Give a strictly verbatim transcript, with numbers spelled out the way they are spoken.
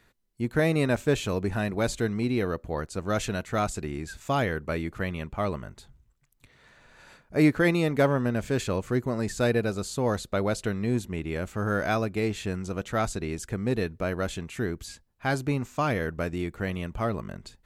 Ukrainian official behind Western media reports of Russian atrocities fired by Ukrainian parliament. A Ukrainian government official frequently cited as a source by Western news media for her allegations of atrocities committed by Russian troops has been fired by the Ukrainian parliament,